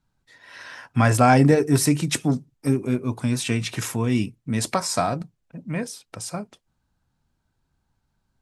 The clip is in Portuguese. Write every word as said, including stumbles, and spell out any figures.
Mas lá ainda, eu sei que, tipo, eu, eu eu conheço gente que foi mês passado. Mês passado?